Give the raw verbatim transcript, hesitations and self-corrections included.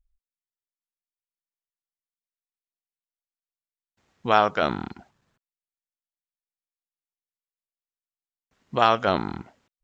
Welcome. Welcome.